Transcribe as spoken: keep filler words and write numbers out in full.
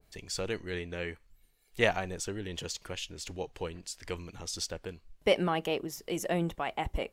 things. So I don't really know. Yeah, and it's a really interesting question as to what point the government has to step in. BitMyGate was is owned by Epic,